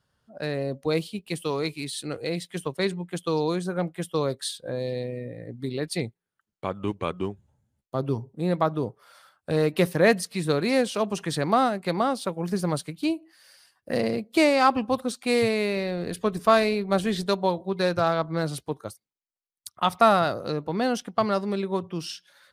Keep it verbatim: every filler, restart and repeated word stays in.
ε, που έχει και, στο, έχεις, έχεις και στο Facebook και στο Instagram και στο X, ε, Bill, έτσι. Παντού, παντού. Παντού, είναι παντού. Ε, και threads και ιστορίες, όπως και σε εμά, και εμάς, ακολουθήστε μας και εκεί. Ε, και Apple Podcast και Spotify, μας βρίσκεται όπου ακούτε τα αγαπημένα σας podcast. Αυτά επομένως, και πάμε να δούμε λίγο τους